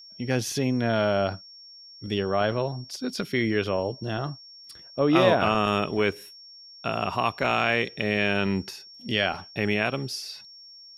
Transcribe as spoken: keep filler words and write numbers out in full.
You guys seen uh, The Arrival? It's, it's a few years old now. Oh yeah, oh, uh, with uh, Hawkeye and yeah, Amy Adams.